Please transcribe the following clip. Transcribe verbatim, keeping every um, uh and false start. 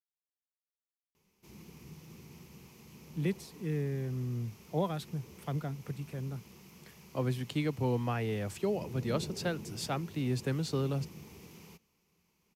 lidt øh, overraskende fremgang på de kanter. Og hvis vi kigger på Mariager Fjord, hvor de også har talt samtlige stemmesedler,